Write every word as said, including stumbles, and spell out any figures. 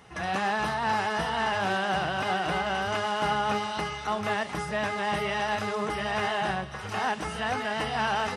أو مرحزة ما يالونك مرحزة ما يالونك